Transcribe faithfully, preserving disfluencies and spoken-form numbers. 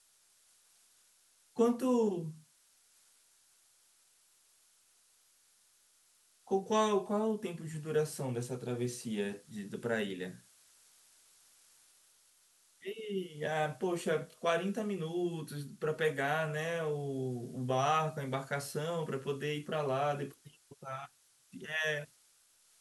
Quanto. Qual, qual qual é o tempo de duração dessa travessia de, para a ilha? E, ah, poxa, quarenta minutos para pegar, né, o, o barco, a embarcação, para poder ir para lá, depois voltar. É,